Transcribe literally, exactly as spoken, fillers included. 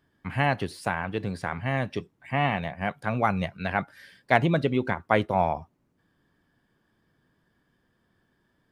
ห้าจุดสาม จนถึง สามสิบห้าจุดห้า เนี่ยครับทั้งวันเนี่ยนะครับการที่มันจะมีโอกาสไปต่อ